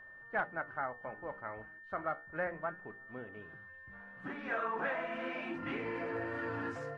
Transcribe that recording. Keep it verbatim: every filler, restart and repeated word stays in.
จากนักข่าวของพวกเขาสำหรับแรงวันพุธมื้อนี้